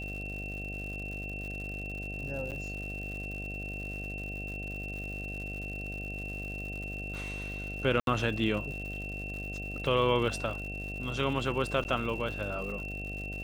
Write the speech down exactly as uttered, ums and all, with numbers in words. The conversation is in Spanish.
Ya ves. Pero no sé, tío. Todo lo loco que está. No sé cómo se puede estar tan loco a esa edad, bro.